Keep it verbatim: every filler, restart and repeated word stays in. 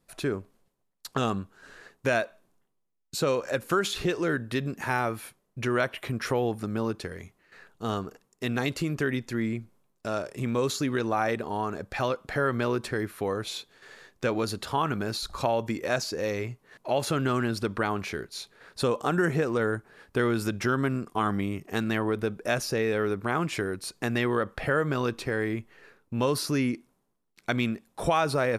too. Um, that so at first Hitler didn't have direct control of the military. Um, in nineteen thirty-three, uh, he mostly relied on a paramilitary force that was autonomous called the S A, also known as the Brown Shirts. So under Hitler, there was the German army and there were the S A, there were the Brown Shirts, and they were a paramilitary, mostly, I mean, quasi